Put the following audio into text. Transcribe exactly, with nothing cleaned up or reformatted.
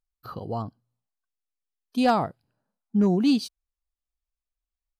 渴望。第二，努力